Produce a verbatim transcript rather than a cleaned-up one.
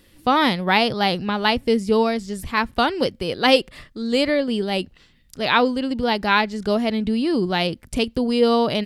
fun, right? Like, my life is yours, just have fun with it. Like, literally, like like I would literally be like, God, just go ahead and do you. Like, take the wheel and